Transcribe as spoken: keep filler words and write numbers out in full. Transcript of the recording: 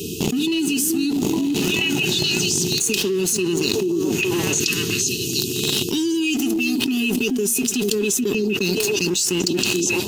Easy smooth. Synchronicity is it. All the way to the back now, you've got the sixty forty split.